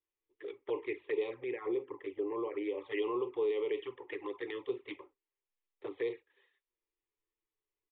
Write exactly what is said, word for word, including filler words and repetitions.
porque sería admirable, porque yo no lo haría, o sea, yo no lo podría haber hecho porque no tenía autoestima. Entonces,